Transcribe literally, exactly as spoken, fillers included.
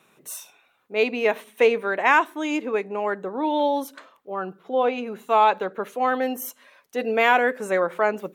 Maybe a favored athlete who ignored the rules, or an employee who thought their performance didn't matter because they were friends with